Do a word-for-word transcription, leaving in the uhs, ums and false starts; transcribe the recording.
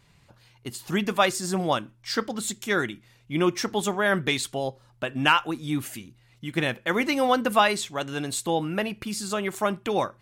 It's three devices in one, triple the security. You know triples are rare in baseball, but not with Eufy. You can have everything in one device rather than install many pieces on your front door.